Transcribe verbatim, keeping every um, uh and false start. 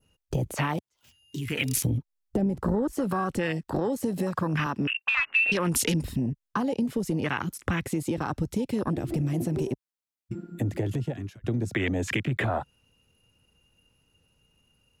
der Zeit ihre Impfung. Damit große Worte große Wirkung haben. Wir uns impfen. Alle Infos in Ihrer Arztpraxis, Ihrer Apotheke und auf gemeinsam geimpft. Entgeltliche Einschaltung des B M S G P K.